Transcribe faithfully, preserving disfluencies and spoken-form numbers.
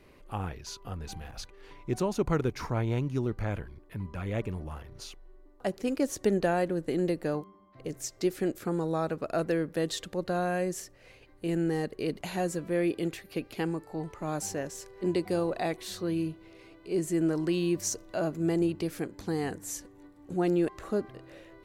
eyes on this mask. It's also part of the triangular pattern and diagonal lines. I think it's been dyed with indigo. It's different from a lot of other vegetable dyes in that it has a very intricate chemical process. Indigo actually is in the leaves of many different plants. When you put